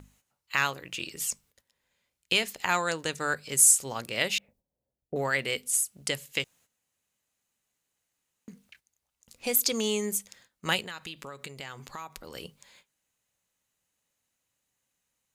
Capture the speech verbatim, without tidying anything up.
allergies. If our liver is sluggish or it is deficient, histamines might not be broken down properly.